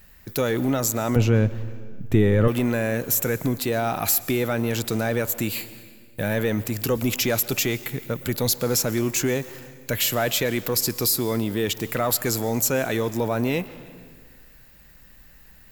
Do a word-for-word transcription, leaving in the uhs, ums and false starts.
To aj u nás známe, že tie rodinné stretnutia a spievanie, že to najviac tých, ja neviem, tých drobných čiastočiek pri tom speve sa vylučuje, tak Švajčiari proste to sú oni, vieš, tie krávské zvonce a jodlovanie.